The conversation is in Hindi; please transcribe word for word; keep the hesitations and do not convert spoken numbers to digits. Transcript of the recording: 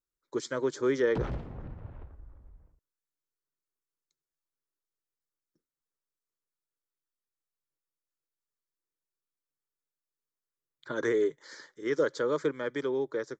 कुछ ना कुछ हो ही जाएगा। अरे ये तो अच्छा होगा, फिर मैं भी लोगों को कह सकता